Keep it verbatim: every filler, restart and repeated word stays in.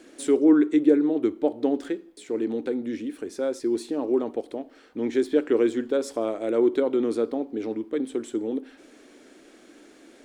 Ce rôle également de porte d'entrée sur les montagnes du Gifre, et ça, c'est aussi un rôle important. Donc j'espère que le résultat sera à la hauteur de nos attentes, mais j'en doute pas une seule seconde.